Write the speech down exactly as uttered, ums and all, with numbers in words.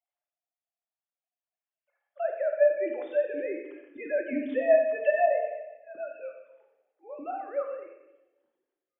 Like I've had people say to me, you know, you dead today. And I said, well, not really.